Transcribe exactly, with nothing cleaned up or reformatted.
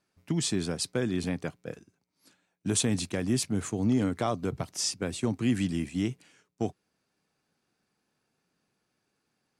Tous ces aspects les interpellent. Le syndicalisme fournit un cadre de participation privilégié pour